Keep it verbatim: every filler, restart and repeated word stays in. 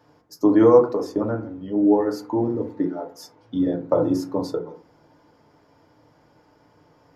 Estudió actuación en el New World School of the Arts y en Paris Conservatoire.